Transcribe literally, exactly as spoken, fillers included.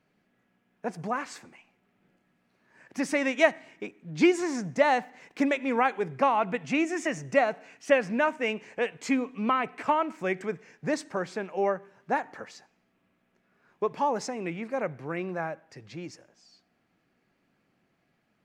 That's blasphemy. To say that, yeah, Jesus' death can make me right with God, but Jesus' death says nothing to my conflict with this person or that person. What Paul is saying, no, you've got to bring that to Jesus.